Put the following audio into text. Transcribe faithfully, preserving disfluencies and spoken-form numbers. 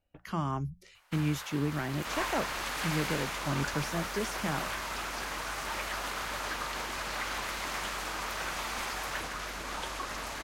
com and use Julie Ryan at checkout, and you'll get a twenty percent discount.